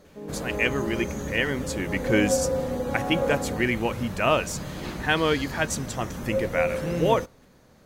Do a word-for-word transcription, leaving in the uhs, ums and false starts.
I ever really compare him to, because I think that's really what he does. Hamo, you've had some time to think about it. Mm. What